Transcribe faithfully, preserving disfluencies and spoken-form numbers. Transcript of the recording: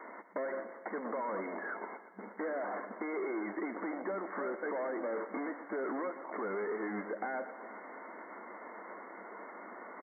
like combined. Yeah, it is. It's been done for us by Mister Russ Clewitt, who's at